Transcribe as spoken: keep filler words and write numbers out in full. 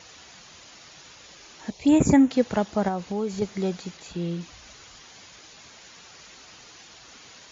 Песенки про паровозик для детей.